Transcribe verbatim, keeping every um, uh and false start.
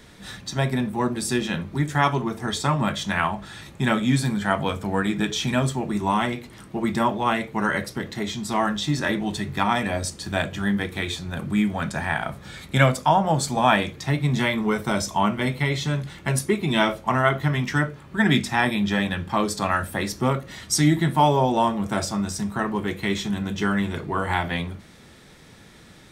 to make an informed decision. We've traveled with her so much now, you know, using the travel authority, that she knows what we like, what we don't like, what our expectations are, and she's able to guide us to that dream vacation that we want to have. You know, it's almost like taking Jane with us on vacation. And speaking of, on our upcoming trip, we're going to be tagging Jane and post on our Facebook, so you can follow along with us on this incredible vacation and the journey that we're having.